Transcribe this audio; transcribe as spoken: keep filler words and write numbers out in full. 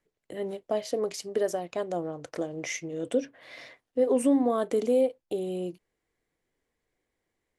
hani, başlamak için biraz erken davrandıklarını düşünüyordur ve uzun vadeli, eee